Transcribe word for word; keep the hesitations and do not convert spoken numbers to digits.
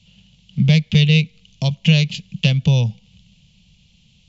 Backpedal, Optrax, Tempo.